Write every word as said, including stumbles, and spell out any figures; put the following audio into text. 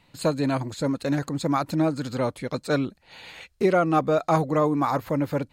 ሳዜና ሁንሰ መጠናኩም ሰማዕትና ዝርዝራቱ ይቀጽል ኢራን ናብ አህጉራዊ ማዕርፎ ነፈርቲ